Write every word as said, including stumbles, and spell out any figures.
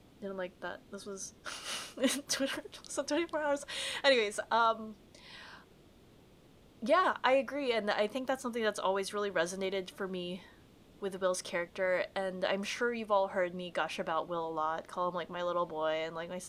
didn't like that this was Twitter, so twenty-four hours. Anyways, um, yeah, I agree, and I think that's something that's always really resonated for me with Will's character, and I'm sure you've all heard me gush about Will a lot, call him like my little boy, and like my